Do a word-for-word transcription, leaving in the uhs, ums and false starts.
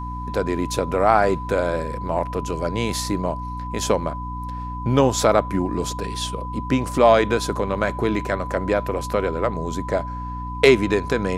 di Richard Wright, è morto giovanissimo, insomma non sarà più lo stesso. I Pink Floyd, secondo me, quelli che hanno cambiato la storia della musica, evidentemente